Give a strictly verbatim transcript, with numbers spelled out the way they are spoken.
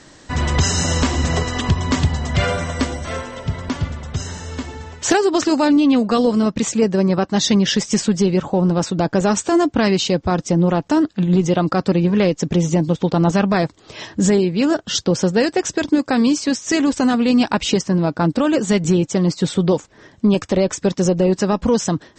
Сразу после увольнения уголовного преследования в отношении шести судей Верховного суда Казахстана правящая партия Нур-Отан, лидером которой является президент Нурсултан Назарбаев, заявила, что создает экспертную комиссию с целью установления общественного контроля за деятельностью судов. Некоторые эксперты задаются вопросом,